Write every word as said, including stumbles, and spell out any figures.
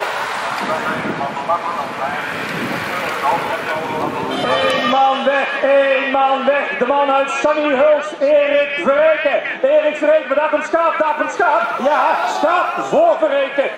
Eén man weg, één man weg. De man uit Sunny Hills, Erik Verreken. Erik Verreken, bedankt om Schaap, dag van Schaap. Ja, Schaap voor Verreken.